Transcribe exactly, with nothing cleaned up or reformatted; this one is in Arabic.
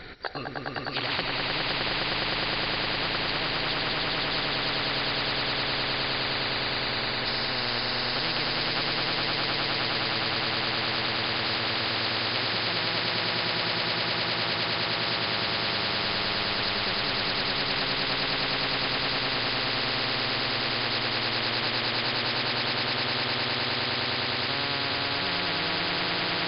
إلى حد